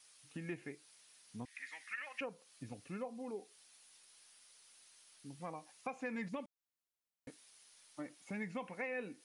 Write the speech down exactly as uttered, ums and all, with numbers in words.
qui les fait. Donc, ils n'ont plus leur job, ils n'ont plus leur boulot. Donc, voilà. Ça, c'est un exemple. Ouais, c'est un exemple réel.